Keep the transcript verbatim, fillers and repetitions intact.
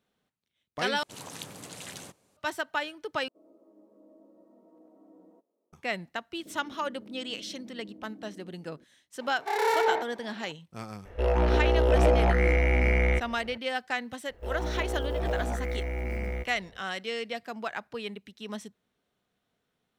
Payung. Kalau pasal payung tu payung kan, tapi somehow dia punya reaction tu lagi pantas daripada kau. Sebab kau tak tahu dia tengah high. Uh-huh. High dia aku rasa dia sama ada dia akan, pasal orang high selalu dia tak rasa sakit kan. Uh, dia dia akan buat apa yang dia fikir masa